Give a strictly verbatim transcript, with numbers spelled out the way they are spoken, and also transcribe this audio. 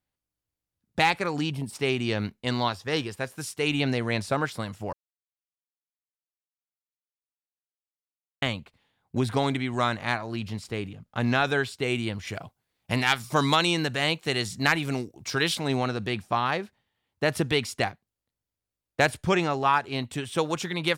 back at Allegiant Stadium in Las Vegas. That's the stadium they ran SummerSlam for. Bank was going to be run at Allegiant Stadium, another stadium show. And now for Money in the Bank, that is not even traditionally one of the big five, that's a big step. That's putting a lot into. So what you're going to get